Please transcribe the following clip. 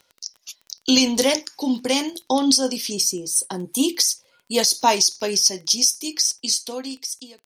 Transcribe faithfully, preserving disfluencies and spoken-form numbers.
L'indret comprèn onze edificis antics i espais paisatgístics històrics i actuals.